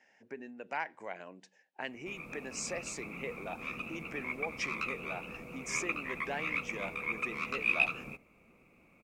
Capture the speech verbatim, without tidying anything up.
been in the background, and he'd been assessing Hitler, he'd been watching Hitler, he'd seen the danger within Hitler.